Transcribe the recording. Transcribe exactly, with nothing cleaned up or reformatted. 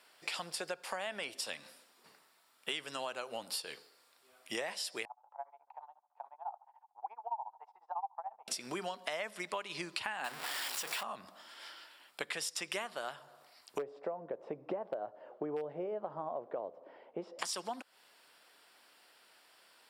come to the prayer meeting, even though I don't want to. Yes, we have a prayer meeting coming, coming up. We want, this is our prayer meeting, we want everybody who can to come. Because together, we're stronger. Together, we will hear the heart of God. It's, it's a wonderful